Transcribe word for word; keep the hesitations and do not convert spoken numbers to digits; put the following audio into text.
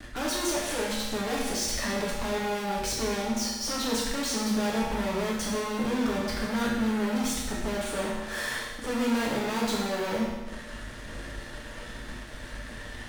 Ours was at first the roughest kind of pioneering experience, such as persons brought up in a well-to-do New England could not be the least prepared for, though they might imagine they were.